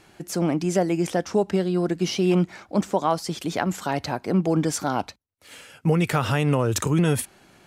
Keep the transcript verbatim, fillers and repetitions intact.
In dieser Legislaturperiode geschehen und voraussichtlich am Freitag im Bundesrat. Monika Heinold, Grüne.